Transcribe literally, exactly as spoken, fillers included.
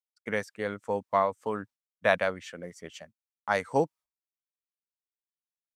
Grayscale for powerful data visualization. I hope